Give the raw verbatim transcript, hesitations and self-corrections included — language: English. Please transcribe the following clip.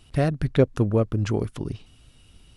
Tad picked up the weapon joyfully.